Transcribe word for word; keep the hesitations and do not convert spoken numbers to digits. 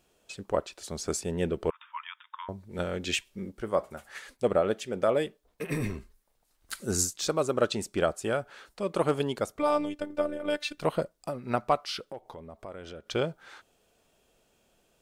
się płaci. To są sesje nie do portfolio, tylko gdzieś prywatne. Dobra, lecimy dalej. Trzeba zebrać inspirację. To trochę wynika z planu i tak dalej, ale jak się trochę napatrzy oko na parę rzeczy,